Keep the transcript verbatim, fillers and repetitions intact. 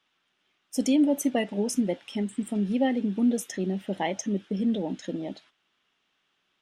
Zudem wird sie bei großen Wettkämpfen vom jeweiligen Bundestrainer für Reiter mit Behinderung trainiert.